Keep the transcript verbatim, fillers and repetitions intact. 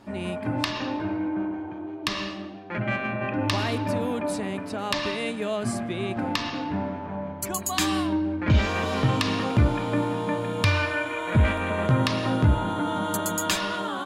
Niggas. White dude tank top in your speaker. Come on.